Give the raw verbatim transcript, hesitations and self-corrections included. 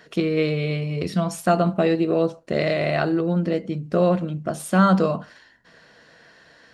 che sono stata un paio di volte a Londra e dintorni in passato.